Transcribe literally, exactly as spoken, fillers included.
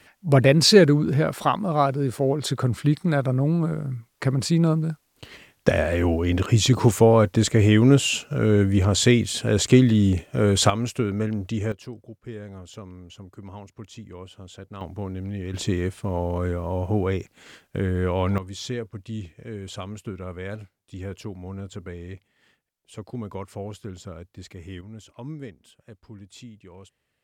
Hvordan ser det ud her fremadrettet i forhold til konflikten? Er der nogen, øh, kan man sige noget om det? Der er jo en risiko for, at det skal hævnes. Vi har set adskillige sammenstød mellem de her to grupperinger, som, som Københavns politi også har sat navn på, nemlig L T F og, og H A. Og når vi ser på de sammenstød, der har været de her to måneder tilbage, så kunne man godt forestille sig, at det skal hævnes. Omvendt, at politiet jo også